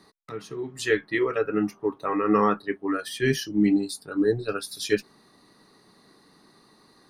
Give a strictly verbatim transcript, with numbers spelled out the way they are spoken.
El seu objectiu era transportar una nova tripulació i subministraments a l'Estació Espacial.